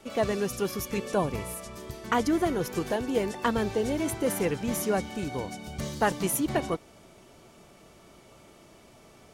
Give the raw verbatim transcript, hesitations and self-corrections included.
de nuestros suscriptores. Ayúdanos tú también a mantener este servicio activo. Participa con